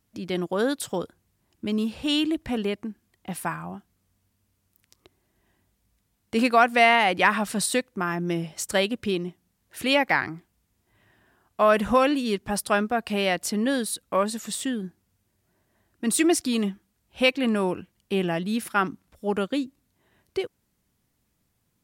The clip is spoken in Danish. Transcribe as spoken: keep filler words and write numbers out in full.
i den røde tråd, men i hele paletten af farver. Det kan godt være, at jeg har forsøgt mig med strikkepinde flere gange, og et hul i et par strømper kan jeg til nøds også få syet. Men symaskine, hæklenål eller ligefrem broderi, det